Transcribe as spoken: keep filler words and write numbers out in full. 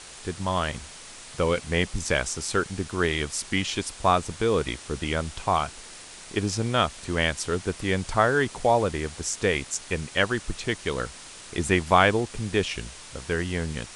mind, though it may possess a certain degree of specious plausibility for the untaught. It is enough to answer that the entire equality of the states in every particular is a vital condition of their union.